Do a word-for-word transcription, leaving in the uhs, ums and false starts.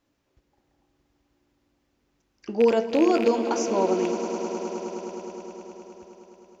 Город Тула, дом основанный.